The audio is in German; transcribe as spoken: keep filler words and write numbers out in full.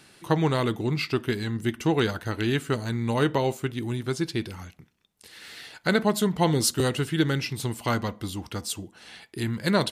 kommunale Grundstücke im Victoria-Carré für einen Neubau für die Universität erhalten. Eine Portion Pommes gehört für viele Menschen zum Freibadbesuch dazu. Im Ennertal